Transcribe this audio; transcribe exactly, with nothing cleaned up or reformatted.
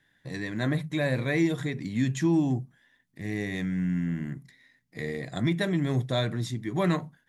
eh, de una mezcla de Radiohead y U dos. em, eh, a mí también me gustaba al principio. Bueno,